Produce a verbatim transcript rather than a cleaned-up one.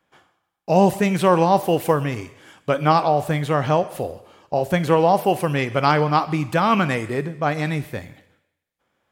All things are lawful for me, but not all things are helpful. All things are lawful for me, but I will not be dominated by anything.